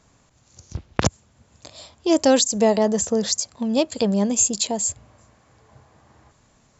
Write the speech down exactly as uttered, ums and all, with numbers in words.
я тоже тебя рада слышать у меня перемены сейчас